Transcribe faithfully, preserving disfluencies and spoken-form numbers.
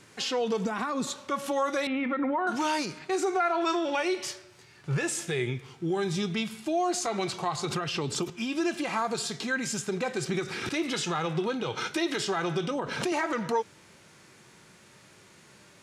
threshold of the house before they even work. Right. Isn't that a little late? This thing warns you before someone's crossed the threshold. So even if you have a security system, get this, because they've just rattled the window, they've just rattled the door, they haven't broken